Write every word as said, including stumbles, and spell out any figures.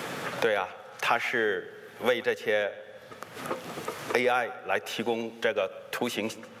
对啊，它是为这些 A I 来提供这个图形